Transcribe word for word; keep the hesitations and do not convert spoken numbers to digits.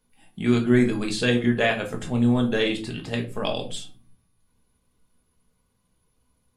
You agree that we save your data for twenty-one days to detect frauds.